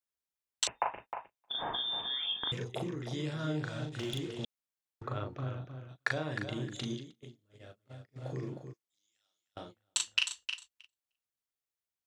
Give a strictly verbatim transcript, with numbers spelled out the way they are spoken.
Irukuru ry'ihanga riri mu Kampala kandi riri inyuma ya banki nkuru y'ihanga.